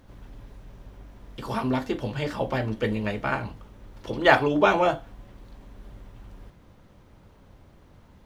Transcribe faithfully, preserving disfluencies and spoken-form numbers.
ความรักที่ผมให้เขาไปมันเป็นยังไงบ้างผมอยากรู้บ้างว่า